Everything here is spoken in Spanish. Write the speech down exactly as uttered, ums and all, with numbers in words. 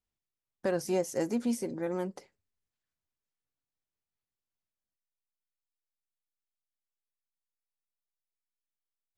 Pero sí es, es difícil realmente.